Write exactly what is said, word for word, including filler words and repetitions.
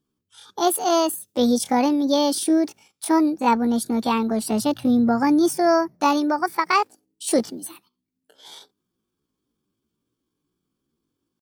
اس اس به هیچ کاره میگه شوت، چون زبونش نوک انگشتاشه تو این باغا نیست و در این باغا فقط شوت میزنه.